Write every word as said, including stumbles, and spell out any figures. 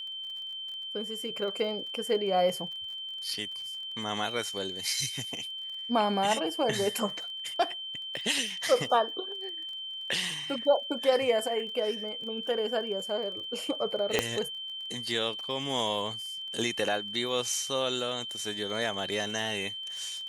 Entonces sí, creo que, que sería eso. Sí, mamá resuelve. Mamá resuelve todo. Total. ¿Tú, qué tú qué harías ahí? Que ahí me, me interesaría saber otra Eh, respuesta. yo como literal vivo solo, entonces yo no llamaría a nadie.